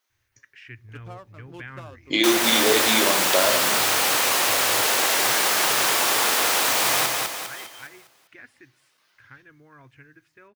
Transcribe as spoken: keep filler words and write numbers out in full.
should know no boundaries. He'll be ready on time. I, I guess it's kind of more alternative still.